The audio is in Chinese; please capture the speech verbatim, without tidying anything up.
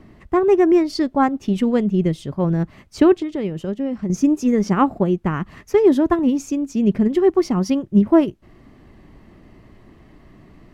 当那个面试官提出问题的时候呢，求职者有时候就会很心急的想要回答，所以有时候当你一心急，你可能就会不小心，你会